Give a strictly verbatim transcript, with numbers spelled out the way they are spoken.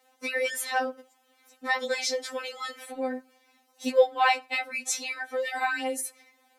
There is hope. Revelation twenty-one four. He will wipe every tear from their eyes.